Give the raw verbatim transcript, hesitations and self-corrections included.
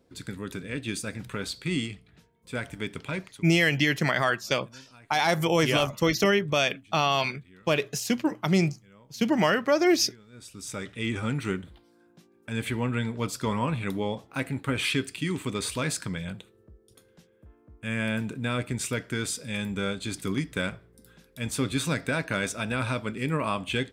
to converted edges, I can press P to activate the pipe tool. Near and dear to my heart. So I, I've always yeah. loved Toy Story, but um, but Super, I mean, Super Mario Brothers. This looks like eight hundred. And if you're wondering what's going on here, well, I can press Shift Q for the slice command. And now I can select this and uh, just delete that. And so just like that, guys, I now have an inner object